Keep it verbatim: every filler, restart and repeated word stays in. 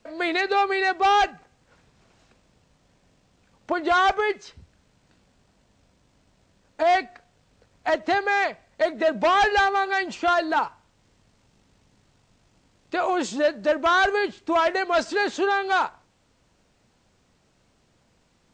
महीने दो महीने बाद पंजाब विच एक इत्थे मैं एक दरबार लावांगा इंशाअल्लाह ते उस दरबार विच तुहाडे मसले सुनांगा।